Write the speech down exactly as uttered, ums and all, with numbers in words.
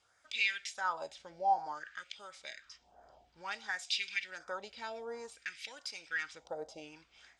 Prepared salads from Walmart are perfect. One has two hundred thirty calories and fourteen grams of protein,